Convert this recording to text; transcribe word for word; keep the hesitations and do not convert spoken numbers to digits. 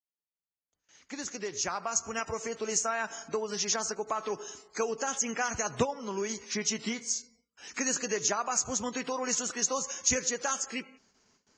Credeți că degeaba spunea profetul Isaia douăzeci și șase cu patru, căutați în cartea Domnului și citiți? Credeți că degeaba a spus Mântuitorul Iisus Hristos, cercetați